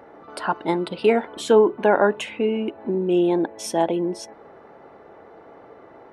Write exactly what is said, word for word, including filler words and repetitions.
tap into here. So there are two main settings